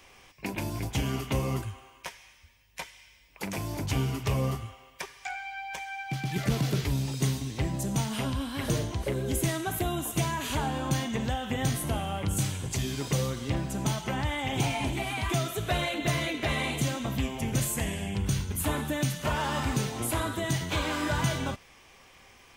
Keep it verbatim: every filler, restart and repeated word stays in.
Jitterbug, jitterbug. You put the boom boom into my heart. You send my soul sky high when your loving starts. A jitterbug into my brain. Yeah, yeah. It goes to bang, bang, bang till my feet do the same. But something's bugging me, something ain't right. My